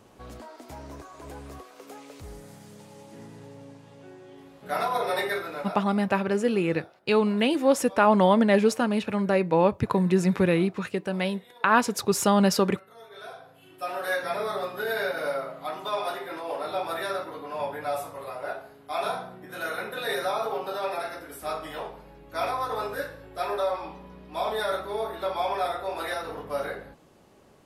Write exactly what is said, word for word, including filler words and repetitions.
A parlamentar brasileira. Eu nem vou citar o nome, né, justamente para não dar ibope, como dizem por aí, porque também há essa discussão, né, sobre